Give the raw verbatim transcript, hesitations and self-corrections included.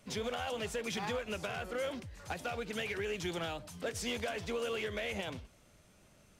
juvenile when they said we should do it in the bathroom? I thought we could make it really juvenile. Let's see you guys do a little of your mayhem.